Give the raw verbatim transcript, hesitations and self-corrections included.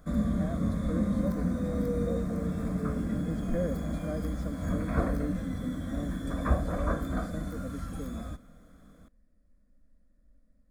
cat was very excited. His parrot describing some strange operations in the plant which was in the center of his cage.